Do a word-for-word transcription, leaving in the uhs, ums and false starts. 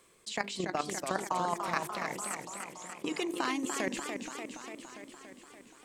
Instructions for all crafters. You can find search